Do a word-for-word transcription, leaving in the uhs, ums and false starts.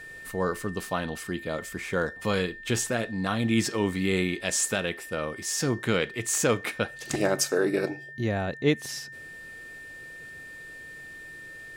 for for the final freakout for sure. But just that nineties O V A aesthetic though is so good. It's so good. Yeah, it's very good. Yeah, it's